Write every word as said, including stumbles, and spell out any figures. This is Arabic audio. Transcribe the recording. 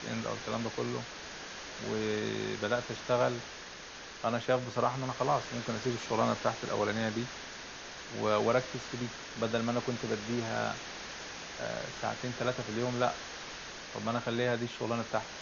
إند أو الكلام ده كله وبدأت أشتغل، أنا شايف بصراحة إن أنا خلاص ممكن أسيب الشغلانة بتاعتي الأولانية دي وأركز في دي، بدل ما أنا كنت بديها ساعتين ثلاثة في اليوم، لأ طب ما أنا أخليها دي الشغلانة بتاعتي.